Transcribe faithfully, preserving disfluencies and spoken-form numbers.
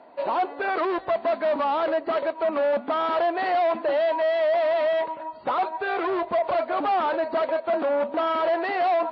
संत रूप भगवान जगत नूं तारने आउंदे ने, संत रूप भगवान जगत नूं तारने